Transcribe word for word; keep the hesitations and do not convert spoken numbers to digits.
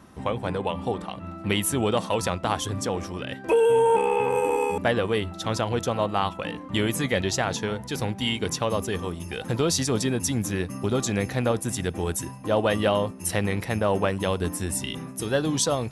缓缓的往后躺，每次我都好想大声叫出来。By the way， 常常会撞到拉环。有一次赶着下车，就从第一个敲到最后一个。很多洗手间的镜子，我都只能看到自己的脖子，要弯腰才能看到弯腰的自己。走在路上，